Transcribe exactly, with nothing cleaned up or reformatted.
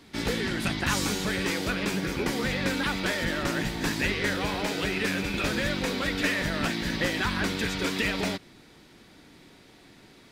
There's a thousand pretty women waiting out there. They're all waiting, the devil may care, and I'm just a devil.